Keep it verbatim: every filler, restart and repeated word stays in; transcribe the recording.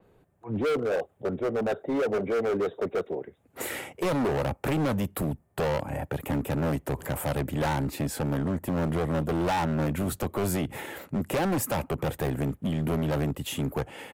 Buongiorno, buongiorno Mattia, buongiorno agli ascoltatori. E allora, prima di tutto, eh, perché anche a noi tocca fare bilanci, insomma, è l'ultimo giorno dell'anno, è giusto così. Che anno è stato per te il, venti, il duemilaventicinque?